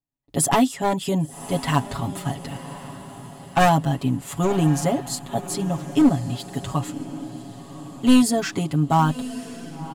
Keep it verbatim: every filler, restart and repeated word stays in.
Das Eichhörnchen der Tagtraumfalter. Aber den Frühling selbst hat sie noch immer nicht getroffen. Lisa steht im Bad